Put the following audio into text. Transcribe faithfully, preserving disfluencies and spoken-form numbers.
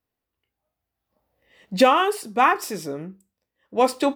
John's baptism was to